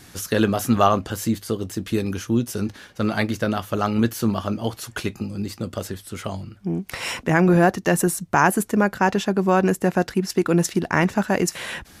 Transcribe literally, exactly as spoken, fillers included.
industrielle Massenwaren passiv zu rezipieren geschult sind, sondern eigentlich danach verlangen, mitzumachen, auch zu klicken und nicht nur passiv zu schauen. Wir haben gehört, dass es basisdemokratischer geworden ist, der Vertriebsweg, und es viel einfacher ist.